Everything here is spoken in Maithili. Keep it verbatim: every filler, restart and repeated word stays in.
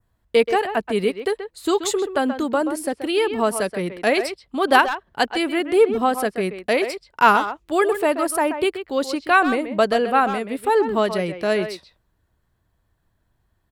एकर अतिरिक्त सूक्ष्मतन्तुबन्ध सक्रिय भऽ सकैत अछि मुदा अतिवृद्धि भऽ सकैत अछि आ पूर्ण फैगोसाइटिक कोशिकामे बदलबामे विफल भऽ जाइत अछि।